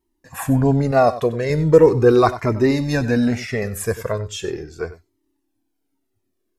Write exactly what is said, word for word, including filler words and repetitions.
Fu nominato membro dell'Accademia delle Scienze francese.